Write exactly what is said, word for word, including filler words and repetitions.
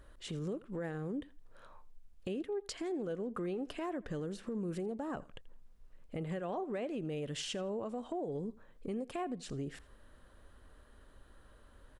She looked round. Eight or ten little green caterpillars were moving about, and had already made a show of a hole in the cabbage leaf.